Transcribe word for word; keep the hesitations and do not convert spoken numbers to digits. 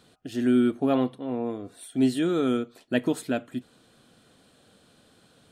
J'ai le programme en, en, sous mes yeux, euh, la course la plus